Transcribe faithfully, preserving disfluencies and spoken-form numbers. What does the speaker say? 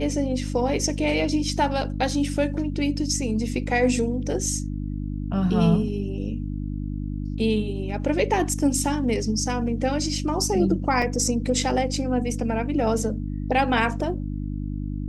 Esse a gente foi, só que aí a gente tava, a gente foi com o intuito, sim, de ficar juntas Aham. e, e aproveitar, descansar mesmo, sabe? Então a gente mal saiu do Sim. quarto, assim, porque o chalé tinha uma vista maravilhosa pra mata.